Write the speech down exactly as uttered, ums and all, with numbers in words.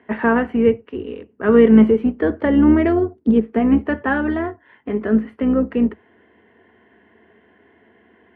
Ajá, así de que, a ver, necesito tal número y está en esta tabla, entonces tengo que